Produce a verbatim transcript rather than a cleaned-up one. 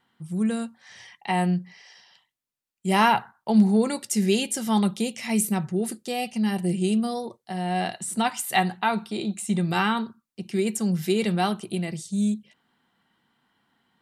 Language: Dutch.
voelen. En ja, om gewoon ook te weten van oké, okay, ik ga eens naar boven kijken, naar de hemel, uh, 's nachts. En ah, oké, okay, ik zie de maan. Ik weet ongeveer in welke energie